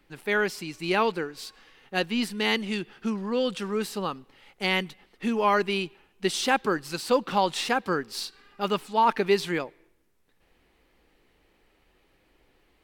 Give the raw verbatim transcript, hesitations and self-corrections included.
the Pharisees, the elders, uh, these men who, who rule Jerusalem and who are the, the shepherds, the so-called shepherds of the flock of Israel.